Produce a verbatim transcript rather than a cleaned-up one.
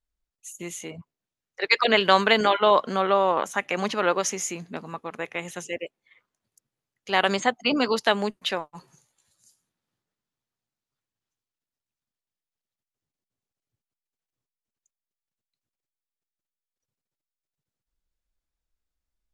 Sí, sí. Creo que con el nombre no lo no lo saqué mucho, pero luego sí, sí, luego me acordé que es esa serie. Claro, a mí esa actriz me gusta mucho.